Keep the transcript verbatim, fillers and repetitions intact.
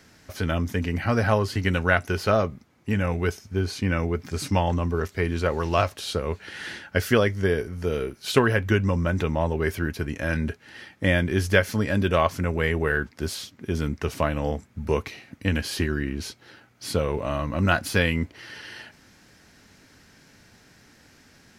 And I'm thinking, how the hell is he going to wrap this up, you know, with this, you know, with the small number of pages that were left. So I feel like the, the story had good momentum all the way through to the end, and is definitely ended off in a way where this isn't the final book in a series. So um, I'm not saying